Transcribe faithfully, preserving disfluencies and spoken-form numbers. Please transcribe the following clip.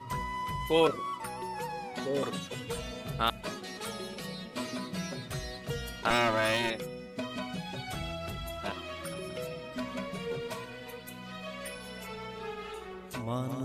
four four हाँ हाँ भाई मान